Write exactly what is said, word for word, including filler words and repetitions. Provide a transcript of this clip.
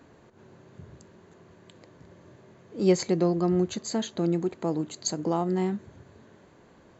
если долго мучиться что нибудь получится главное